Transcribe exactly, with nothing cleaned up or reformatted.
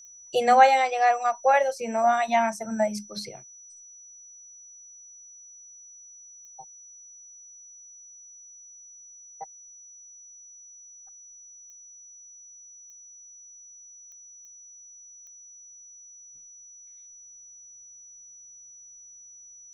y no vayan a llegar a un acuerdo, si no vayan a hacer una discusión.